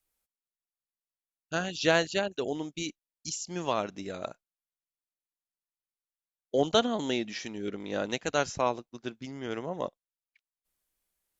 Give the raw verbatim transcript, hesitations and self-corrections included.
Ha, jel jel de onun bir ismi vardı ya. Ondan almayı düşünüyorum ya. Ne kadar sağlıklıdır bilmiyorum ama.